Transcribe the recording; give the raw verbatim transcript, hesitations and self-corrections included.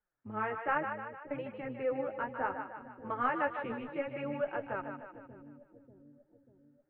म्हाळसात भयणीचें देवूळ आसा, महालक्ष्मीचें देवूळ आसा.